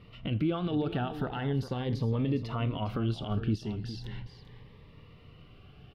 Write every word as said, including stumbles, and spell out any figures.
And be on the lookout for Ironside's limited time offers on P Cs.